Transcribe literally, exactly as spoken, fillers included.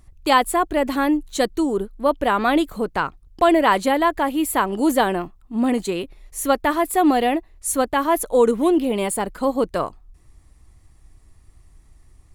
त्याचा प्रधान चतूर व प्रामाणिक होता, पण राजाला काही सांगू जाणं, म्हणजे स्वतःचं मरण स्वतःच ओढवून घेण्यासारखं होतं.